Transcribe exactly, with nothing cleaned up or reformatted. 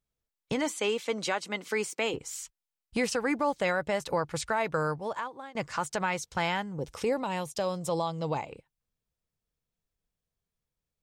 in a safe and judgment-free space. Your Cerebral therapist or prescriber will outline a customized plan with clear milestones along the way.